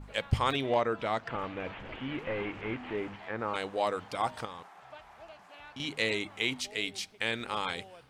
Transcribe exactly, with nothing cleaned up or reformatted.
at pani water dot com. That's P A H H N I water dot com. P A H H N I